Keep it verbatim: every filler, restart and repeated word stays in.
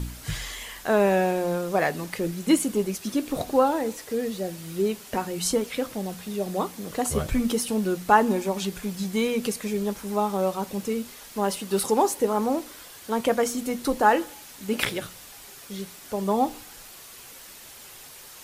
Euh, voilà, donc euh, l'idée c'était d'expliquer pourquoi est-ce que j'avais pas réussi à écrire pendant plusieurs mois. Donc là c'est ouais. plus une question de panne, genre j'ai plus d'idées, qu'est-ce que je vais bien pouvoir euh, raconter dans la suite de ce roman. C'était vraiment l'incapacité totale d'écrire. J'ai pendant